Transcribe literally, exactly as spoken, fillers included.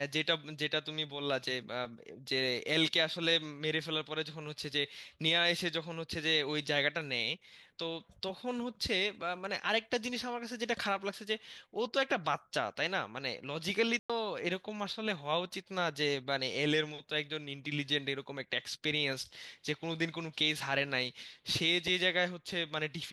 যেটা যেটা তুমি বললা যে আহ, যে এলকে আসলে মেরে ফেলার পরে যখন হচ্ছে যে নিয়া এসে যখন হচ্ছে যে ওই জায়গাটা নেয়, তো তখন হচ্ছে বা মানে আরেকটা জিনিস আমার কাছে যেটা খারাপ লাগছে যে ও তো একটা বাচ্চা, তাই না? মানে লজিক্যালি তো এরকম আসলে হওয়া উচিত না যে মানে এল এর মতো একজন ইন্টেলিজেন্ট, এরকম একটা এক্সপিরিয়েন্স, যে কোনোদিন কোনো কেস হারে নাই, সে যে জায়গায় হচ্ছে মানে